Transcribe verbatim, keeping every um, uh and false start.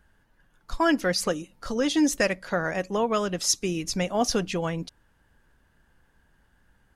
Conversely, collisions that occur at low relative speeds may also join